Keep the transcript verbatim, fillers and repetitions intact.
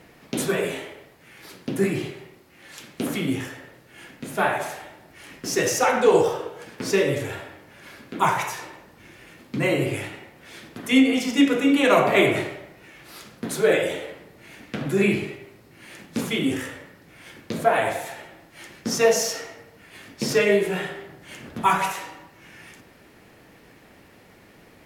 twee, drie, vier, vijf, zes. Zak door. zeven, acht, negen, tien. Ietsjes dieper. tien keer nog. één, twee, drie, vier, vijf, zes, zeven, acht,